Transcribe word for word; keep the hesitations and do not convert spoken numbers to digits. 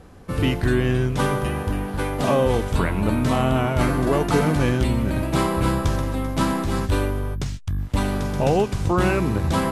He grinned. Oh, friend of mine, welcome in. Old friend.